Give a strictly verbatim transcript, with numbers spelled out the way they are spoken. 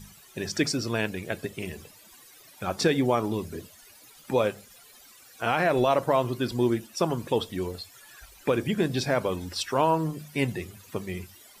and it sticks its landing at the end. And I'll tell you why in a little bit. But I had a lot of problems with this movie, some of them close to yours. But if you can just have a strong ending for me,